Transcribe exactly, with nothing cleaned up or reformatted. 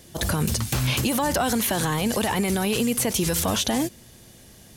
kommt. Ihr wollt euren Verein oder eine neue Initiative vorstellen?